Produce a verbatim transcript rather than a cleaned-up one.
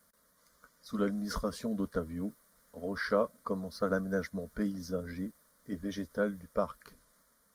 Sous l'administration d'Ottavio, Rocha commença l'aménagement paysager et végétal du parc.